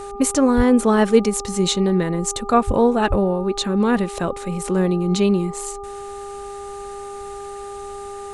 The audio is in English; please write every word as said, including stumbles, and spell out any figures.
Mister Lyon's lively disposition and manners took off all that awe which I might have felt for his learning and genius.